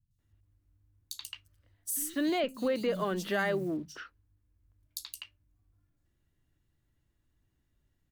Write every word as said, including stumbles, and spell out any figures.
Snake wey dey on dry wood.